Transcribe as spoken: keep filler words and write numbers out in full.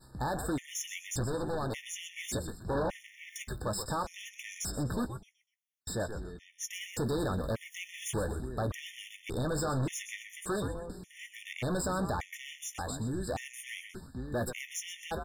Ad-free is available on or plus top, including Chef. To date on everything by Amazon free. Amazon dot slash news. That's